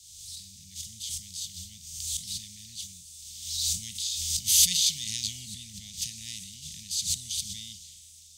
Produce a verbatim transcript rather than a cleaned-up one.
and the consequences of what of their management, which officially has all been about ten eighty, and it's supposed to be